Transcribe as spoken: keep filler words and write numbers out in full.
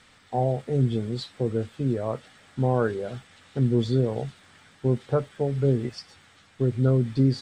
All engines for the Fiat Marea in Brazil were petrol-based, with no diesel